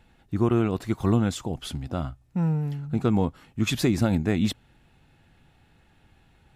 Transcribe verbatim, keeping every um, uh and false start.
이거를 어떻게 걸러낼 수가 없습니다. 음. 그러니까 뭐 육십 세 이상인데 이십